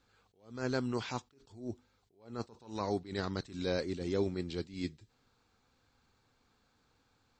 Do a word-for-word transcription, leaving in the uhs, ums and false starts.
وما لم نحققه ونتطلع بنعمة الله إلى يوم جديد.